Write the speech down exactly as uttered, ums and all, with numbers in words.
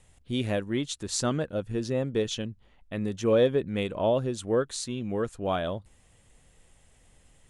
He had reached the summit of his ambition, and the joy of it made all his work seem worthwhile.